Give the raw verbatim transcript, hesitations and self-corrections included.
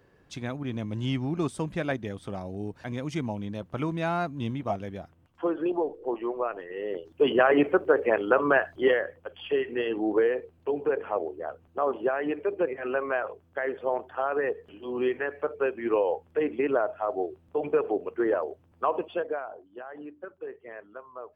အခြေခံဥပဒေနဲ့မညီဘူးလို့ဆုံးဖြတ်လိုက်တယ်ဆိုတာကိုအငယ်ဥရှိမောင်နေနဲ့ဘလို့များမြင်မိပါလဲဗျဖွဲ့စည်းပုံပုံရုံးကနေယာယီသက်သက်ခံလက်မှတ်ရဲ့အခြေအနေကိုပဲသုံးသပ်ထားဖို့ရတယ်။နောက်ယာယီသက်သက်ခံလက်မှတ်ကိုင်ဆောင်ထားတဲ့လူတွေနဲ့ပတ်သက်ပြီးတော့သိလေးလာထားဖို့သုံးသပ်ဖို့မတွေ့ရဘူး။နောက်တစ်ချက်ကယာယီသက်သက်ခံလက်မှတ်